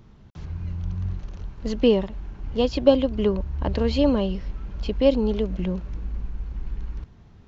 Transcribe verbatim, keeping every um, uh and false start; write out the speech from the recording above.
сбер я тебя люблю а друзей моих теперь не люблю